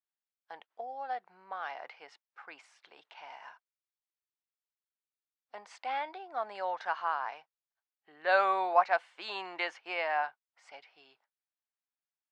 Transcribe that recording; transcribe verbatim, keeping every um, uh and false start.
and all admired his priestly care. And standing on the altar high, "Lo, what a fiend is here!" said he.